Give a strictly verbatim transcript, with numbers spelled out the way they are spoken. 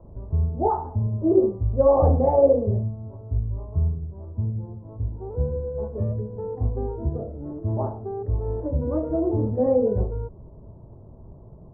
What is your name? What? Because you weren't telling his name.